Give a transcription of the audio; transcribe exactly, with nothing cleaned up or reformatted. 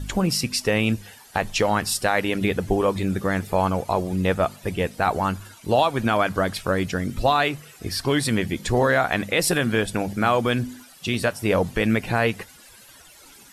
twenty sixteen at Giants Stadium to get the Bulldogs into the grand final. I will never forget that one. Live with no ad breaks free during play, exclusive in Victoria, and Essendon versus North Melbourne. Geez, that's the old Ben McKay.